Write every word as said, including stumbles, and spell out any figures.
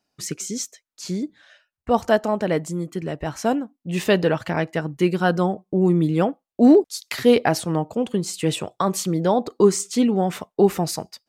sexistes qui portent atteinte à la dignité de la personne du fait de leur caractère dégradant ou humiliant, ou qui créent à son encontre une situation intimidante, hostile ou enf- offensante.